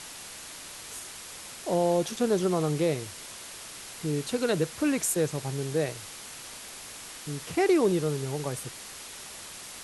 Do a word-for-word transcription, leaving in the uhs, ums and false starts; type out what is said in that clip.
어, 추천해 줄 만한 게, 그, 최근에 넷플릭스에서 봤는데, 이 캐리온이라는 영화가 있었,